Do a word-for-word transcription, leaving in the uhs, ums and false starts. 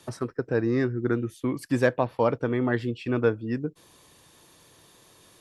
Santa Catarina, Rio Grande do Sul. Se quiser para fora também, uma Argentina da vida.